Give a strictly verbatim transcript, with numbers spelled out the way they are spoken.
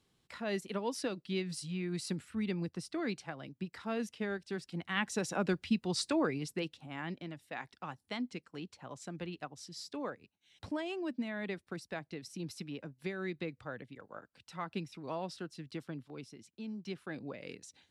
because it also gives you some freedom with the storytelling. Because characters can access other people's stories, they can, in effect, authentically tell somebody else's story. Playing with narrative perspective seems to be a very big part of your work, talking through all sorts of different voices in different ways.